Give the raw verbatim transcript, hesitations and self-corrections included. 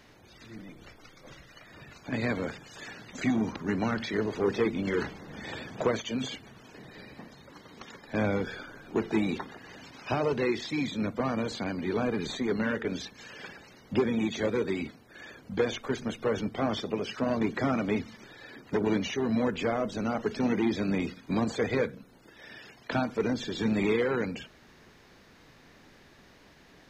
I have a few remarks here before taking your questions. Uh, with the holiday season upon us, I'm delighted to see Americans giving each other the best Christmas present possible, a strong economy that will ensure more jobs and opportunities in the months ahead. Confidence is in the air, and